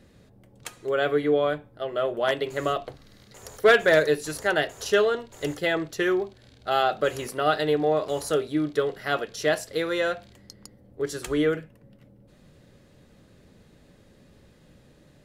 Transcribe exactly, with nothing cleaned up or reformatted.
whatever you are, I don't know, winding him up. Fredbear is just kind of chilling in Cam two, uh, but he's not anymore. Also, you don't have a chest area, which is weird.